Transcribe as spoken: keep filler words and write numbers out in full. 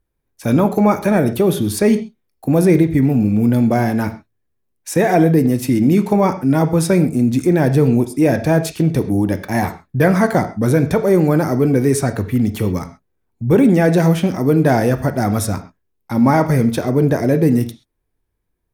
Sannan kuma tana da kyau sosai kuma zai rufe min mummunan bayana. Sai aladen ya ce ni kuma na fi son in ji ina jan wutsiyata cikin taɓo da ƙaya. Don haka ba zan taɓa yin wani abin da zai sa ka fi ni kyau ba. Birin ya ji haushin abin da ya faɗa masa, amma ya fahimci abin da aladen yake